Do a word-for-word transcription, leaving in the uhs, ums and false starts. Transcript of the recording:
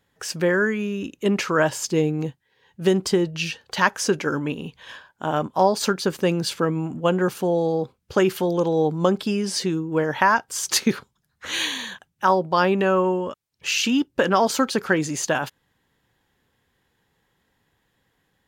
very interesting vintage taxidermy. Um, all sorts of things from wonderful, playful little monkeys who wear hats to albino sheep and all sorts of crazy stuff.